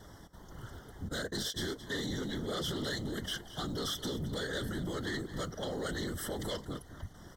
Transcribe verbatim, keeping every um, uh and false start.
There is still a universal language understood by everybody, but already forgotten.